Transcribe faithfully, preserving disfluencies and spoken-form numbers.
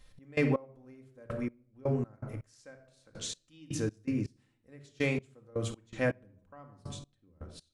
You may well believe that we will not accept such steeds as these in exchange for those which had been promised to us.